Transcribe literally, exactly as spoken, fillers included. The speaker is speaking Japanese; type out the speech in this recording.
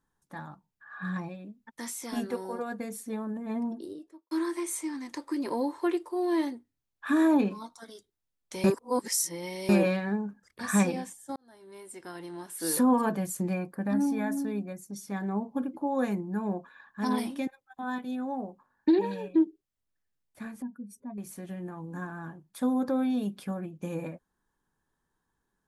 た。はい。私、あいいとこの、ろですよね。いいところですよね。特に大堀公園はい。のあたりってすごくえ暮ー、らしやはい。すそうなイメージがあります。そうですね。暮うらしやすん。いですし、あの、大堀公園の、あの、はい。池の周りを、うえーん。散策したりするのが、ちょうどいい距離で、